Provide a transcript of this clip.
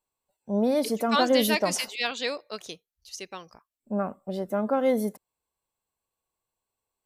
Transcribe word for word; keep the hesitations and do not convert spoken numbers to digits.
Mais Et tu j'étais encore penses déjà que c'est hésitante. du R G O? OK, tu sais pas encore. Non, j'étais encore hésitante.